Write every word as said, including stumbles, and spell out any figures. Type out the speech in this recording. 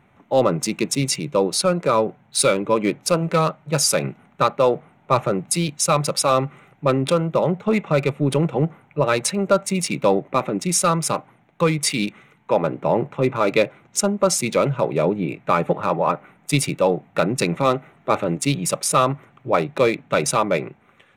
柯文哲嘅支持度相較上個月增加一成，達到百分之三十三。民進黨推派嘅副總統賴清德支持度百分之三十，居次。國民黨推派嘅新北市長侯友宜大幅下滑，支持度僅剩返百分之二十三，位居第三名。